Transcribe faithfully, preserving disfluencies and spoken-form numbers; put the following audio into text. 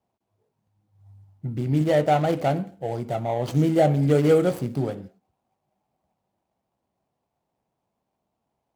bi mila eta hamaikan, hogeita hamabost mila milioi euro zituen.